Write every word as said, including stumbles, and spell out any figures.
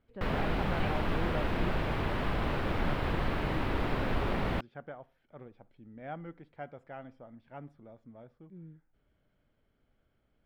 Das kann man auch so lassen. Ich habe ja auch, also ich habe viel mehr Möglichkeit, das gar nicht so an mich ranzulassen, weißt du? Mhm.